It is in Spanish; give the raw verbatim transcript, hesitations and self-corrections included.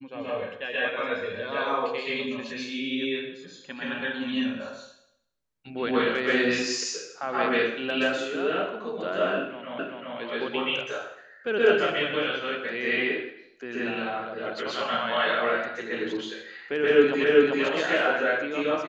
Vamos a Vamos a ver, ver, ¿qué hay ¿qué hay para para decir decir allá? allá? Ok, Ok, no no sé sé si, si, pues, ¿qué ¿qué me me recomiendas? recomiendas? Bueno, Bueno, pues, pues, a a ver, ver, la la ciudad ciudad como como tal, tal, no, no, no, no es es bonita, bonita. pero Pero también, también, bueno, bueno, eso eso depende depende de de la, la, de la de la persona, persona, ¿no? ¿no? Hay, Habrá habrá gente que gente le que le guste. guste, pero Pero, digamos, pero digamos digamos que que atractivamente atractivamente